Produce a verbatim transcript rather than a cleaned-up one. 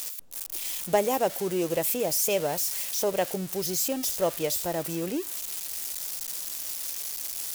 Ballava coreografies seves sobre composicions pròpies per a violí.